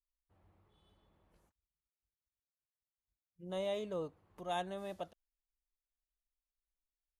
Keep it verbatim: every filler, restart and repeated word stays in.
नया ही लो, पुराने में पता